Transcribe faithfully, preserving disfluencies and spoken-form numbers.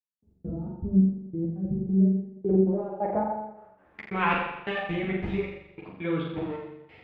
وأعطوني هذه الليلة المباركة مع بمثل كل أسبوع.